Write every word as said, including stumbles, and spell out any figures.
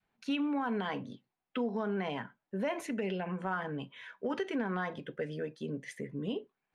κοίμου ανάγκη του γονέα δεν συμπεριλαμβάνει ούτε την ανάγκη του παιδιού εκείνη τη στιγμή,